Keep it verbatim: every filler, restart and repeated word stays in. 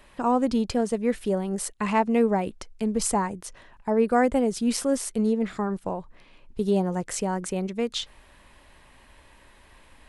all the details of your feelings. I have no right, and besides, I regard that as useless and even harmful, began Alexei Alexandrovitch.